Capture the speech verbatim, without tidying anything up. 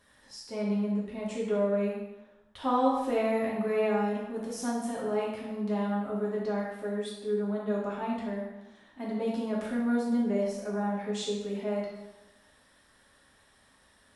Standing in the pantry doorway, tall, fair, and gray-eyed, with the sunset light coming down over the dark firs through the window behind her, and making a primrose nimbus around her shapely head.